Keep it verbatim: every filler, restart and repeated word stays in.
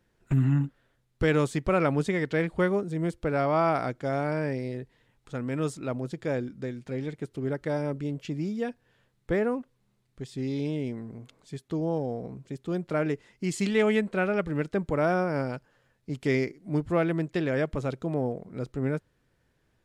Uh-huh. Pero sí, para la música que trae el juego, sí me esperaba acá, eh, pues al menos la música del, del trailer que estuviera acá bien chidilla. Pero, pues sí, sí estuvo, sí estuvo entrable. Y sí le voy a entrar a la primera temporada y que muy probablemente le vaya a pasar como las primeras.